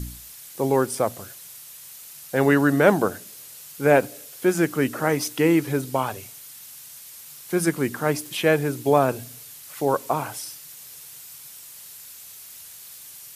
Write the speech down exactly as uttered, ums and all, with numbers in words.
the Lord's Supper. And we remember that physically Christ gave his body. Physically Christ shed his blood for us.